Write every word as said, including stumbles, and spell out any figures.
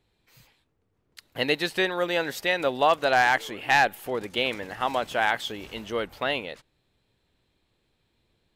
And they just didn't really understand the love that I actually had for the game and how much I actually enjoyed playing it.